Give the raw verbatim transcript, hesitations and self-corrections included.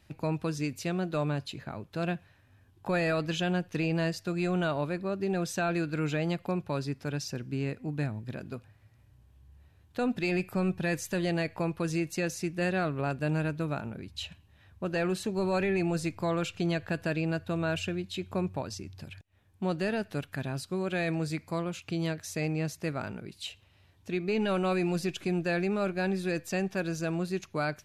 kompozicijama domaćih autora, koja je održana trinaestog juna ove godine u sali Udruženja kompozitora Srbije u Beogradu. Tom prilikom predstavljena je kompozicija Sideral Vladana Radovanovića. O delu su govorili muzikološkinja Katarina Tomašević i kompozitor. Moderatorka razgovora je muzikološkinja Ksenija Stevanović. Tribine o novim muzičkim delima organizuje Centar za muzičku akciju